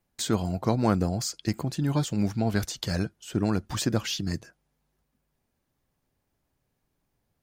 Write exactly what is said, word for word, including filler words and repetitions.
Il sera encore moins dense et continuera son mouvement vertical selon la poussée d'Archimède.